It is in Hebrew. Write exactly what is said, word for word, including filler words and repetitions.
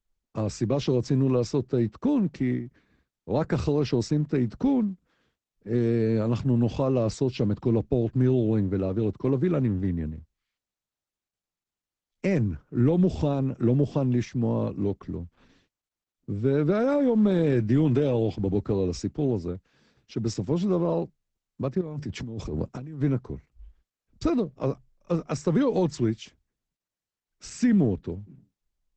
הסיבה שרצינו לעשות את העדכון, כי רק אחרי שעושים את העדכון, אנחנו נוכל לעשות שם את כל הפורט מירורינג ולהעביר את כל הווילנים ועניינים. אין, לא מוכן, לא מוכן לשמוע, לא כלום. והיה היום דיון די ארוך בבוקר על הסיפור הזה, שבסופו של דבר, באתי ואמרתי, תשמעו חבר'ה, אני מבין הכל. בסדר, אז, אז, אז תביאו עוד סוויץ', שימו אותו,